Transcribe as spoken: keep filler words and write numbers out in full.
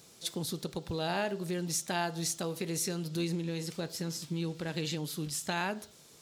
de consulta popular. O governo do estado está oferecendo dois milhões e quatrocentos mil para a região sul do estado.